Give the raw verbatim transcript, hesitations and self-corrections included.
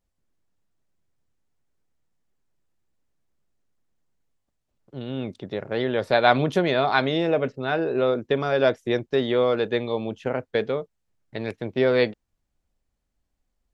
Mm, qué terrible, o sea, da mucho miedo. A mí en lo personal, lo- el tema de los accidentes yo le tengo mucho respeto en el sentido de